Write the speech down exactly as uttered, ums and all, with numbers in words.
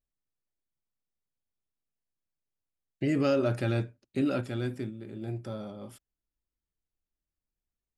ايه بقى الاكلات ايه الاكلات اللي, اللي انت